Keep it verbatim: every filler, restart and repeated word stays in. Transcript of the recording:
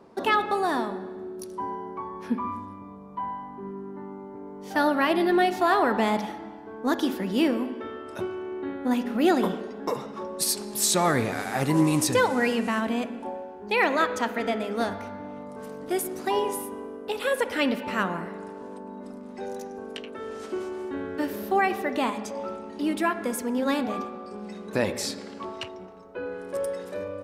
Look out below. Fell right into my flower bed. Lucky for you. Like, really. S sorry, I, I didn't mean to... Don't worry about it. They're a lot tougher than they look. This place, it has a kind of power. Before I forget, you dropped this when you landed. Thanks.